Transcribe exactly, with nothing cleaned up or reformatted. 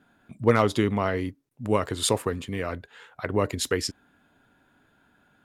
when I was doing my work as a software engineer, I'd I'd work in spaces